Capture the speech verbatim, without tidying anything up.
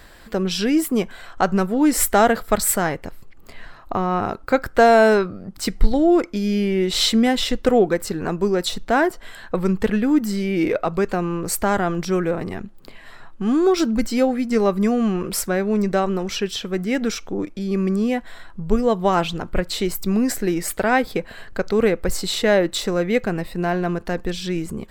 там, жизни одного из старых форсайтов. Как-то тепло и щемяще трогательно было читать в интерлюдии об этом старом Джолионе. Может быть, я увидела в нем своего недавно ушедшего дедушку, и мне было важно прочесть мысли и страхи, которые посещают человека на финальном этапе жизни.